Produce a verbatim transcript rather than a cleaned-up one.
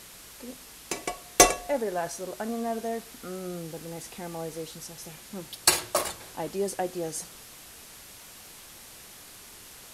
Every last little onion out of there. Mmm, but the nice caramelization sauce there. Hmm. Ideas, ideas.